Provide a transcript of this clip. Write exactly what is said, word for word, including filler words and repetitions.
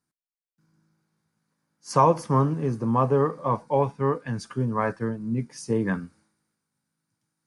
Saltzman is the mother of author and screenwriter Nick Sagan.